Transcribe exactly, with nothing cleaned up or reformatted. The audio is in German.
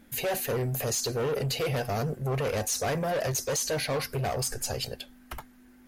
Fair Film Festival in Teheran wurde er zweimal als bester Schauspieler ausgezeichnet.